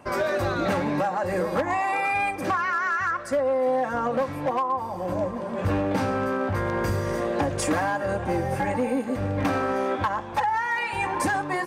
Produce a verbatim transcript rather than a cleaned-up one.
Nobody rings my telephone. I try to be pretty, I aim to be